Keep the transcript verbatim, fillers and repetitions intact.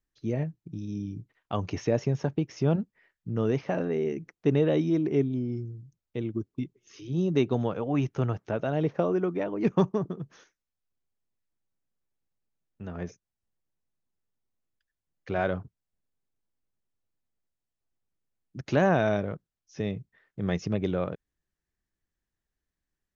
y aunque sea ciencia ficción, no deja de tener ahí el, el, el gusti- sí, de como, uy, esto no está tan alejado de lo que hago yo. No, es claro, claro, sí. Y más encima que lo,